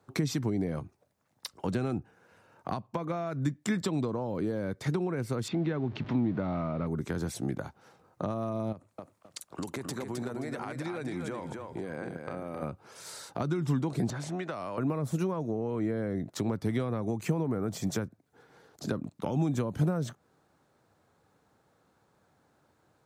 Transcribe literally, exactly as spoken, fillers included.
로켓이 보이네요. 어제는 아빠가 느낄 정도로 예 태동을 해서 신기하고 기쁩니다라고 이렇게 하셨습니다. 아 로켓가 보인다는 게 이제 아들이라는 얘기죠. 얘기죠. 예, 아, 아들 둘도 괜찮습니다. 얼마나 소중하고 예 정말 대견하고 키워놓으면은 진짜 진짜 너무 저 편안하실.